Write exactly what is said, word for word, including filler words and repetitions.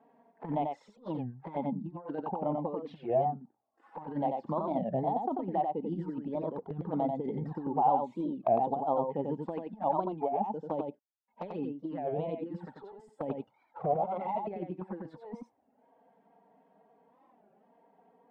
the next scene, then you're the quote-unquote G M for the next moment. And that's something that could easily be implemented into Wild Seed as well, because it's like, you know, when you ask us, like, hey, you have any ideas for twists? Like, whoever had the idea for the twist,